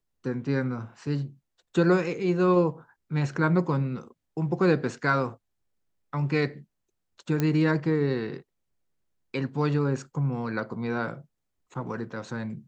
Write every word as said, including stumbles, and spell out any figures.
Te entiendo. Sí, yo lo he ido mezclando con un poco de pescado, aunque yo diría que el pollo es como la comida favorita, o sea, en